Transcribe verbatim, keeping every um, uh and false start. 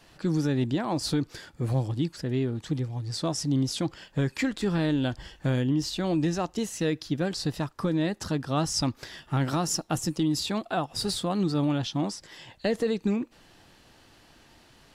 que vous allez bien ce vendredi. Vous savez, euh, tous les vendredis soirs, c'est l'émission euh, culturelle, euh, l'émission des artistes euh, qui veulent se faire connaître grâce, euh, grâce à cette émission. Alors, ce soir, nous avons la chance. Elle est avec nous.